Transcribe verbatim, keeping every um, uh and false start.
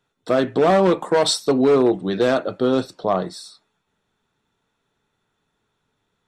They blow across the world without a birthplace.